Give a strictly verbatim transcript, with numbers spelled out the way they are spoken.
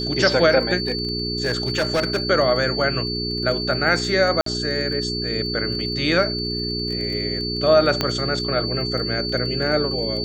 escucha fuerte, se escucha fuerte, pero a ver, bueno, la eutanasia va a ser este, permitida. Eh, todas las personas con alguna enfermedad terminal o